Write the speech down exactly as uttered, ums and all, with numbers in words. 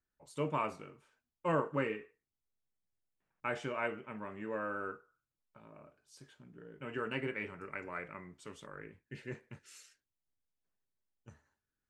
Still positive. Or wait, actually, I, I'm wrong. You are uh six hundred. No, you're a negative eight hundred. I lied. I'm so sorry.